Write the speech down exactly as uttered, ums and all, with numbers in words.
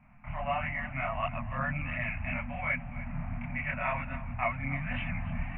For a lot of years now, a burden and, and a void, because I was a, I was a musician.